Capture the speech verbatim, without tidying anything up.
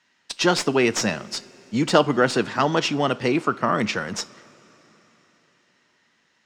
It's just the way it sounds. You tell Progressive how much you want to pay for car insurance,